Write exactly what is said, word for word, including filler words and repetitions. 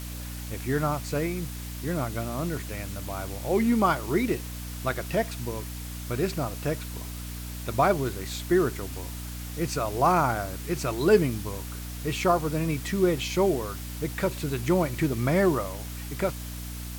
If you're not saved, you're not going to understand the Bible. Oh, you might read it like a textbook, but it's not a textbook. The Bible is a spiritual book. It's alive. It's a living book. It's sharper than any two-edged sword. It cuts to the joint and to the marrow. It cuts